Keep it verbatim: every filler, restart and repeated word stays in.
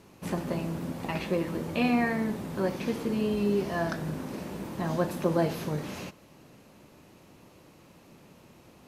Something actuated with air, electricity, um, now what's the life force?